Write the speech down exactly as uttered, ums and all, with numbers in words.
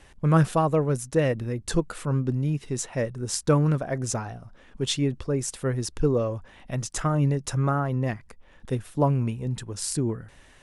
When my father was dead, they took from beneath his head the stone of exile, which he had placed for his pillow, and tying it to my neck, they flung me into a sewer.